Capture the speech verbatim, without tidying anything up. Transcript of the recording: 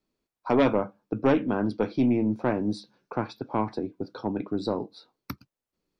However, the brakeman's bohemian friends crash the party, with comic results.